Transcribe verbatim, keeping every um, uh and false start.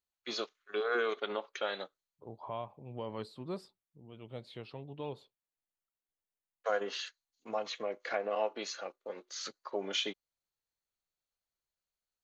Wie so Flöhe oder noch kleiner. Oha, und woher weißt du das? Weil du kennst dich ja schon gut aus. Weil ich manchmal keine Hobbys habe und komische